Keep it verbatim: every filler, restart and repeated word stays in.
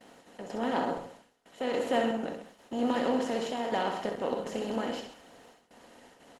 as well. So it's, um, you might also share laughter, but also you might sh-